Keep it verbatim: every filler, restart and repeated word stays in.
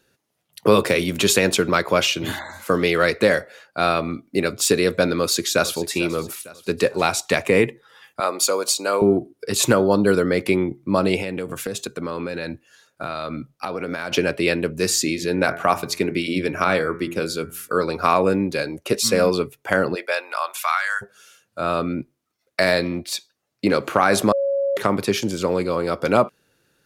Well, okay, you've just answered my question for me right there. Um, you know, City have been the most successful, most successful team of successful. the de- last decade. Um, so it's no it's no wonder they're making money hand over fist at the moment. And um, I would imagine at the end of this season, that profit's going to be even higher because of Erling Haaland, and kit sales mm-hmm. have apparently been on fire. Um, and, you know, prize money competitions is only going up and up.